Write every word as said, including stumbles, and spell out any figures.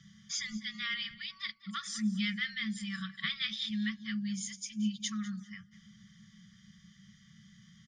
Sentnariwin d aṣeggad amaziɣ ala kemm a tawizet i d-yeččuren tiṭ.